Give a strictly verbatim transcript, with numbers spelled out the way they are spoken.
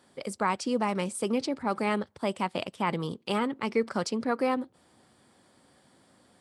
is brought to you by my signature program, Play Cafe Academy, and my group coaching program,